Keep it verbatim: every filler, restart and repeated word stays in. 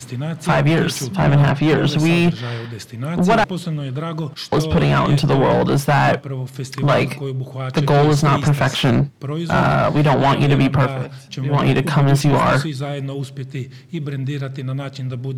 five years, five and a half years, we, what I was putting out into the world is that, like, the goal is not perfection. Uh, we don't want you to be perfect. We want you to come as you are.